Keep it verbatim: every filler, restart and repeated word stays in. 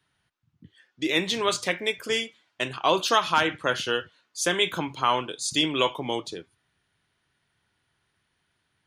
The engine was technically an ultra-high-pressure, semi-compound steam locomotive.